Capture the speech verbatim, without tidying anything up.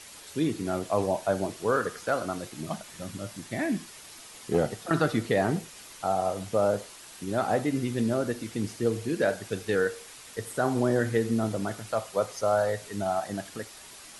sweet, you know, I want, I want Word, Excel. And I'm like, no, I don't know if you can. Yeah. It turns out you can. Uh, but, you know, I didn't even know that you can still do that because they're, it's somewhere hidden on the Microsoft website in a, in a click